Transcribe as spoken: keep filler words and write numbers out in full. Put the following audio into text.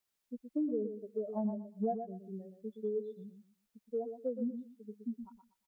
His fingers were almost reverent in their appreciation, his selective reach to the teapot,